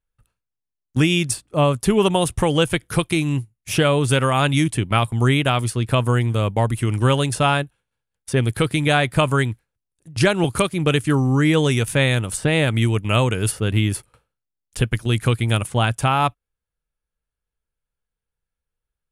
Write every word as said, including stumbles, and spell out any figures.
leads uh, two of the most prolific cooking shows that are on YouTube. Malcolm Reed, obviously covering the barbecue and grilling side. Sam the Cooking Guy covering general cooking, but if you're really a fan of Sam, you would notice that he's typically cooking on a flat top.